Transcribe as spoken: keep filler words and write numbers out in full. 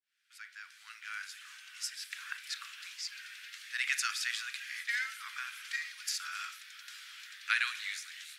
It's like that one guy's like, oh, he's this guy, he's crazy. Then he gets off stage like, hey dude, I'm F D, what's up? I don't usually